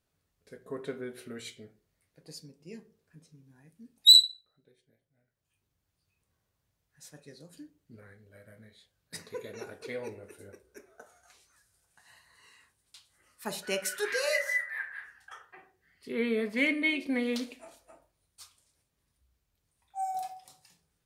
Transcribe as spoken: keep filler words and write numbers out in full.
Der Kutte will flüchten. Was ist mit dir? Kannst du ihn halten? Konnte ich nicht, nein. Hast du was gesoffen? Nein, leider nicht. Ich hätte gerne eine Erklärung dafür. Versteckst du dich? Wir sehen dich nicht.